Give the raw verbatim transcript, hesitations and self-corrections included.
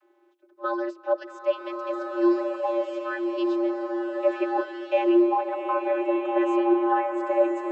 Mueller's public statement is fueling calls for impeachment. If he were any point of honor in the press in the United States,